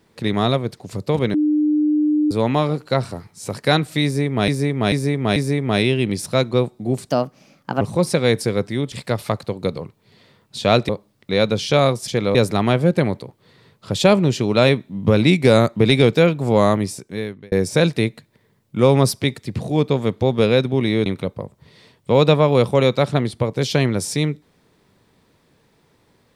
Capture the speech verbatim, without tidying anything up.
קלימה עליו את תקופתו ונ... אז הוא אמר ככה, שחקן פיזי, מאיזי, מאיזי, מאיזי, מהיר עם משחק גוף טוב, אבל חוסר היצירתיות שחקה פקטור גדול. שאלתי ליד השער שלו, אז למה הבאתם אותו? חשבנו שאולי בליגה, בליגה יותר גבוהה, בסלטיק, לא מספיק טיפחו אותו, ופה ברדבול יהיו עם כלפיו. ועוד דבר, הוא יכול להיות אחלה מספר תשע, אם לשים